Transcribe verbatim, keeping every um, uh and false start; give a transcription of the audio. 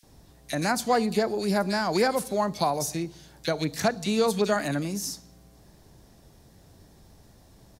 And that's why you get what we have now. We have a foreign policy that we cut deals with our enemies.